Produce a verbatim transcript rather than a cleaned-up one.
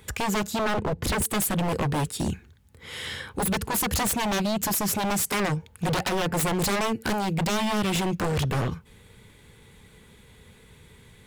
zatím mám u přes sedmi obětí. U zbytku se přesně neví, co se s nimi stalo, kde a jak zemřeli, ani kde je režim pohřbil.